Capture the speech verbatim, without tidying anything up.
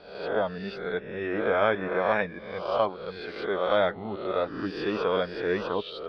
peaminister ei vahendite saavutamiseks võivad ajaga muutuda, kuid see iseolemise ja ise otsustada